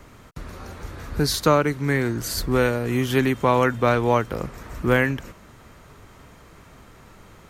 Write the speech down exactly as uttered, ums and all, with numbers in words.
Historic mills were usually powered by water, wind,